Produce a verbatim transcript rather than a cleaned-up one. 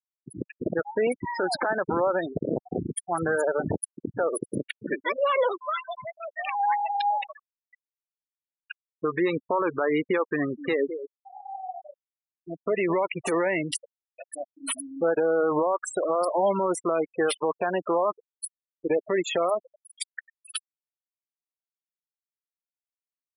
your feet, so it's kind of rotting on the toes. We're being followed by Ethiopian kids. Pretty rocky terrain, but uh, rocks are almost like uh, volcanic rock. They're pretty sharp.